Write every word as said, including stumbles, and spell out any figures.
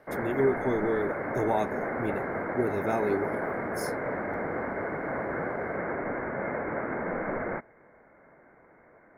from the Iroquois word Gawaga, meaning where the valley winds.